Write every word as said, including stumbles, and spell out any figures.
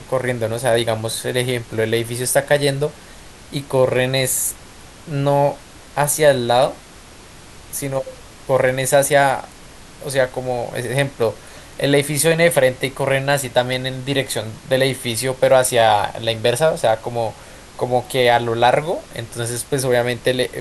corriendo, ¿no? O sea, digamos el ejemplo, el edificio está cayendo y corren es no hacia el lado, sino corren es hacia, o sea, como ese ejemplo, el edificio viene de frente y corren así también en dirección del edificio, pero hacia la inversa, o sea, como, como que a lo largo, entonces pues obviamente le-